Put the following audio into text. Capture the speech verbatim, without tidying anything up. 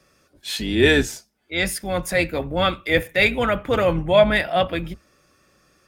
She is. It's gonna take a woman if they're gonna put a woman up against